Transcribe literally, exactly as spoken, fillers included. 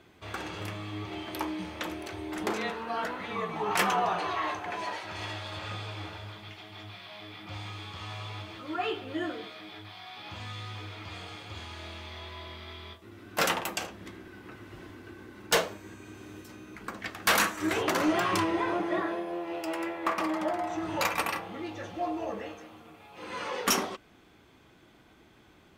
Great news! We need just one more, mate.